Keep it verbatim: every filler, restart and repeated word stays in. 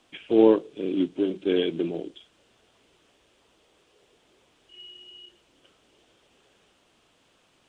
before uh, you print uh, the mold.